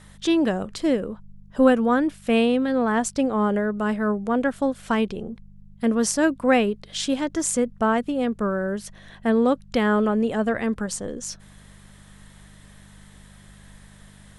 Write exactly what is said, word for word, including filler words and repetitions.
Jingo, too, who had won fame and lasting honor by her wonderful fighting, and was so great she had to sit by the emperors and look down on the other empresses.